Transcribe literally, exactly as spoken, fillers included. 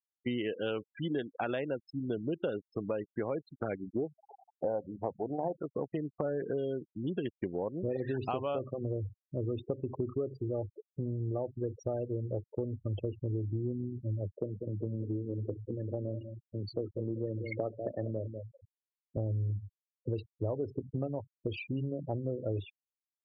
wie äh, viele alleinerziehende Mütter es zum Beispiel heutzutage gibt. Äh, die Verbundenheit ist auf jeden Fall äh, niedrig geworden. Ja, ich aber also ich glaube, die Kultur hat sich auch im Laufe der Zeit und aufgrund von Technologien und aufgrund von Dingen, die in der Internet und Social Media stark verändert. Ähm, aber ich glaube, es gibt immer noch verschiedene andere, also ich